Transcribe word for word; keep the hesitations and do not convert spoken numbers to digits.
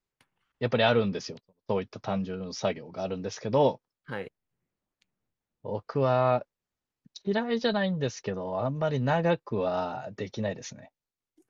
やっぱりあるんですよ。そういった単純作業があるんですけど、はい。僕は嫌いじゃないんですけど、あんまり長くはできないですね。